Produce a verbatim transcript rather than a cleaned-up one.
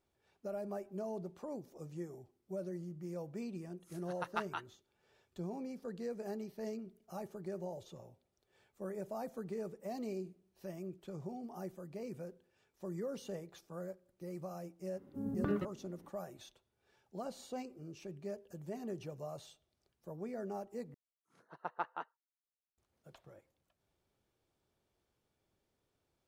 that I might know the proof of you, whether ye be obedient in all things. To whom ye forgive anything, I forgive also. For if I forgive anything to whom I forgave it, for your sakes forgave I it in the person of Christ. Lest Satan should get advantage of us, for we are not ignorant. Let's pray.